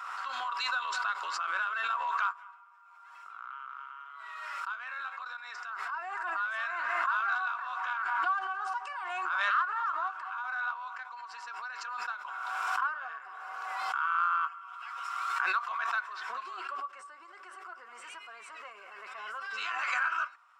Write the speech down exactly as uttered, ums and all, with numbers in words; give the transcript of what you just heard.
Tu mordida a los tacos. A ver, abre la boca. A ver, el acordeonista. A ver, a ver, abra la boca. No, no, no saque la lengua. A ver, abra la boca. Abra la boca como si se fuera a echar un taco. Abra la boca. Ah, no come tacos. Oye, como que estoy viendo que ese acordeonista se parece de, de Gerardo. Sí, el de Gerardo.